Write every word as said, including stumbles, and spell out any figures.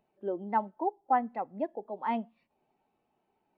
lượng nòng cốt quan trọng nhất của công an.